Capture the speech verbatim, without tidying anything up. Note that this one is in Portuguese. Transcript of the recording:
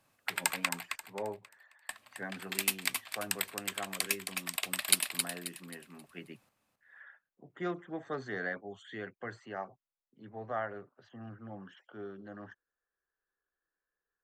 que acompanhamos futebol. Tivemos ali só em Barcelona e Real Madrid um, com pontos de médios mesmo ridículo. O que eu vou fazer é vou ser parcial e vou dar assim uns nomes que ainda não